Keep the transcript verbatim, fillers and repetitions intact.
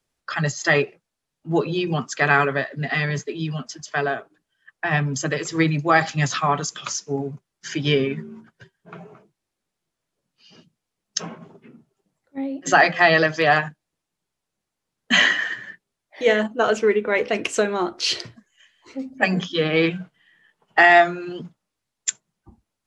kind of state what you want to get out of it and the areas that you want to develop, um, so that it's really working as hard as possible for you. Great. Is that okay, Olivia? Yeah, that was really great. Thank you so much. Thank you. Um,